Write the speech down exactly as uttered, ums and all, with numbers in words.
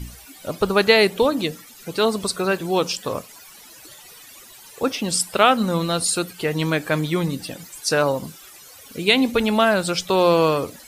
подводя итоги, хотелось бы сказать вот что. Очень странный у нас все-таки аниме-комьюнити в целом. Я не понимаю, за что